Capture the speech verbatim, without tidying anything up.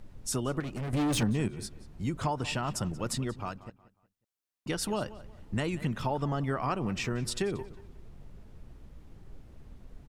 Celebrity interviews or news, you call the shots on what's in your podcast. Guess what? Now you can call them on your auto insurance too.